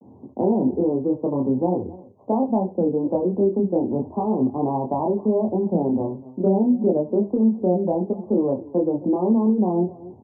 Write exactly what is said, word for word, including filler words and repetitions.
and irresistible desserts. Start by saving thirty-three percent with time on our body care and candles. Then get a fifteen string bunch of tulips for just nine ninety-nine.